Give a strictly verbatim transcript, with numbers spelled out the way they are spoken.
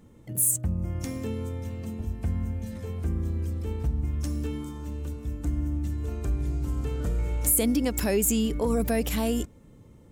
Sending a posy or a bouquet